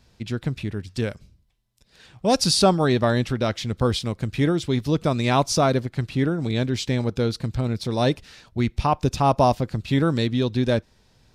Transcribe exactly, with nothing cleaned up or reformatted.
your computer to do. Well, that's a summary of our introduction to personal computers. We've looked on the outside of a computer and we understand what those components are like. We pop the top off a computer. Maybe you'll do that